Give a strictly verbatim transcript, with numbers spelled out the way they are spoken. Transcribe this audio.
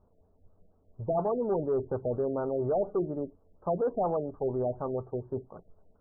زبان مورد استفاده من را یاد بگیرید تا بتوانید هویتتان را توصیف کنید.